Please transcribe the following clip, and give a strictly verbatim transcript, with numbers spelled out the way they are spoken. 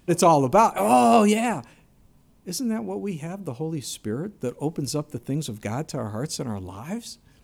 it's all about. Oh, yeah. Isn't that what we have, the Holy Spirit, that opens up the things of God to our hearts and our lives?